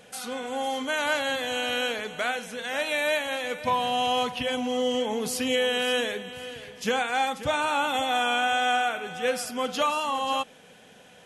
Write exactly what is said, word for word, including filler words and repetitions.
سوم بزعه پاک موسی جعفر جسم و جان